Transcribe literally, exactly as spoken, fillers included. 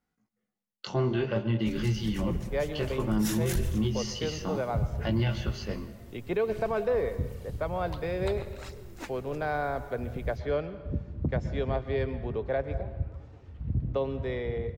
trente-deux avenue des Grésillons, quatre-vingt-douze mille six cents, Asnières-sur-Seine. Y creo que estamos al debe, estamos al debe por una planificación que ha sido más bien burocrática, donde